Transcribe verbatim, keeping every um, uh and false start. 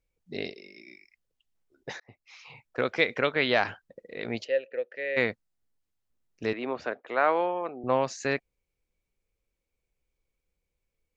Eh, creo que, creo que ya. Eh, Michelle, creo que le dimos al clavo. No sé